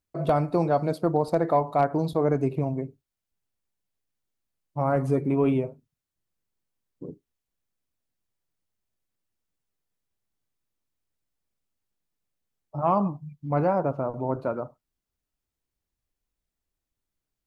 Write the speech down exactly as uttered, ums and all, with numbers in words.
आप जानते होंगे, आपने इस पे बहुत सारे कार्टून्स वगैरह देखे होंगे। हाँ एग्जैक्टली वही है। हाँ, मजा आता था बहुत ज्यादा।